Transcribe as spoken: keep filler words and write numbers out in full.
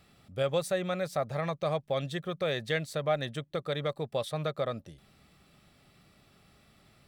ବ୍ୟବସାୟୀମାନେ ସାଧାରଣତଃ ପଞ୍ଜୀକୃତ ଏଜେଣ୍ଟ ସେବା ନିଯୁକ୍ତ କରିବାକୁ ପସନ୍ଦ କରନ୍ତି ।